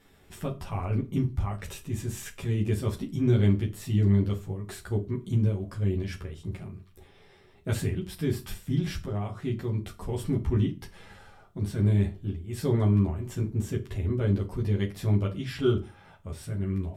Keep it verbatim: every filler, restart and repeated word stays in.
fatalen Impact dieses Krieges auf die inneren Beziehungen der Volksgruppen in der Ukraine sprechen kann. Er selbst ist vielsprachig und kosmopolit und seine Lesung am neunzehnten September in der Kurdirektion Bad Ischl aus seinem